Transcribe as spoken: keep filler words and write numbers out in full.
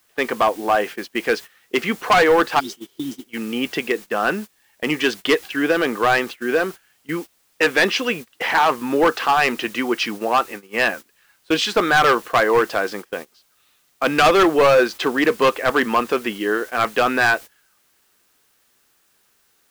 think about life is because if you prioritize the things that you need to get done and you just get through them and grind through them, you eventually have more time to do what you want in the end. So it's just a matter of prioritizing things. Another was to read a book every month of the year, and I've done that